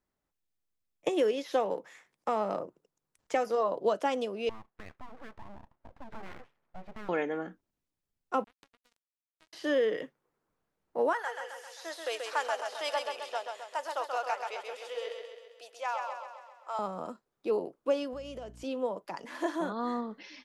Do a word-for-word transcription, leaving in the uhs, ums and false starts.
哎，有一首呃叫做《我在纽约》。某人的吗？哦，是我忘了是谁唱的，她是一个女生，但这首歌感觉就是比较呃有微微的寂寞感。哦，